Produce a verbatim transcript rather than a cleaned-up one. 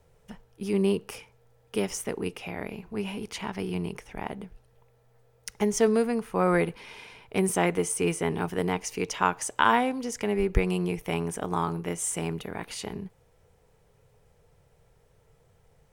unique gifts that we carry. We each have a unique thread. And so moving forward inside this season, over the next few talks, I'm just going to be bringing you things along this same direction.